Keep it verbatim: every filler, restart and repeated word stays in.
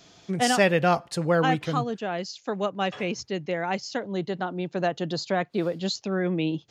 and, and set it up to where I we can. I apologize for what my face did there. I certainly did not mean for that to distract you. It just threw me.